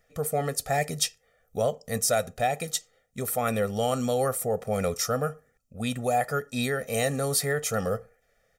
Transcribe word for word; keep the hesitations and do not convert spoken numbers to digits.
performance package? Well, inside the package, you'll find their Lawnmower four point oh trimmer, Weed Whacker ear and nose hair trimmer,